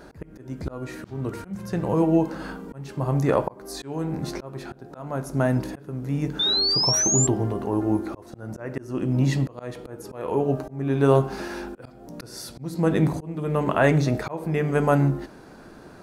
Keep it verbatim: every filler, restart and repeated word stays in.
kriegt ihr die, glaube ich, für hundertfünfzehn Euro. Manchmal haben die auch Aktionen. Ich glaube, ich hatte damals meinen F M V sogar für unter hundert Euro gekauft. Und dann seid ihr so im Nischenbereich bei zwei Euro pro Milliliter. Das muss man im Grunde genommen eigentlich in Kauf nehmen, wenn man